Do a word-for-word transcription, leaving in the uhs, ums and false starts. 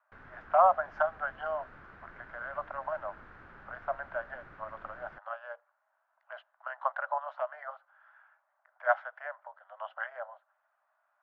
Y estaba pensando yo, porque quedé el otro, bueno, precisamente ayer, no el otro día, sino ayer, me encontré con unos amigos de hace tiempo que no nos veíamos.